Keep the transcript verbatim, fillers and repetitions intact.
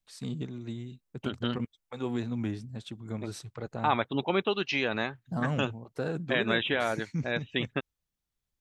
Sim, ele eu tenho que dar Uhum. pelo menos uma duas vezes no mês, né? Tipo, digamos Sim. assim, pra Ah, tá. mas tu não come todo dia, né? Não, até É, doido não é é, pô. diário. É, sim.